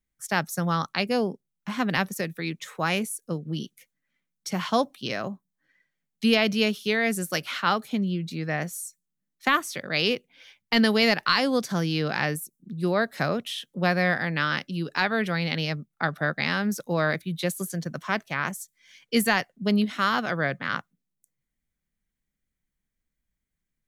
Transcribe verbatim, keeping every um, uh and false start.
steps. And while I go, I have an episode for you twice a week to help you. The idea here is, is like, how can you do this faster, right? And the way that I will tell you as your coach, whether or not you ever join any of our programs or if you just listen to the podcast, is that when you have a roadmap,